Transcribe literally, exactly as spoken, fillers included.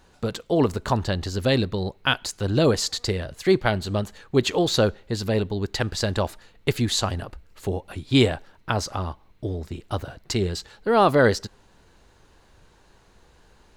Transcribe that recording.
but all of the content is available at the lowest tier, three pounds a month, which also is available with ten percent off if you sign up for a year, as are all the other tiers. There are various